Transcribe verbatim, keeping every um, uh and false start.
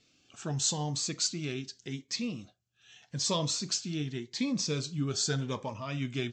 from Psalm sixty-eight eighteen. And Psalm sixty-eight eighteen says, you ascended up on high, you gave